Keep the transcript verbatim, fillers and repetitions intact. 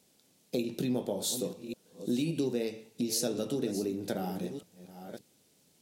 è il primo posto, lì dove il Salvatore vuole entrare.